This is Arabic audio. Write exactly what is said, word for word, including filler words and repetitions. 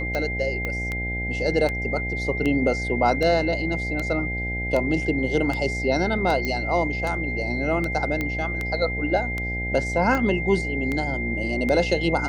ثلاث دقايق بس، مش قادر اكتب اكتب سطرين بس، وبعدها الاقي نفسي مثلا كملت من غير ما احس. يعني انا ما يعني اه مش هعمل، يعني لو انا تعبان مش هعمل الحاجه كلها، بس هعمل جزء منها، يعني بلاش اغيب عن